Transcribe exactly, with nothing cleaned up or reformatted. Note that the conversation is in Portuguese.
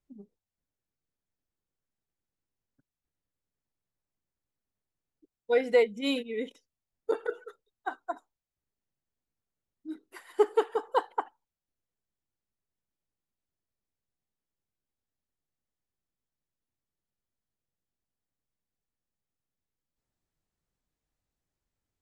Os dedinhos.